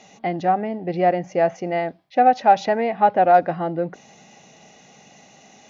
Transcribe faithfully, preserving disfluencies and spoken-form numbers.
Encamên biryarên siyasî ne. Şeva çarşemê hate ragihandin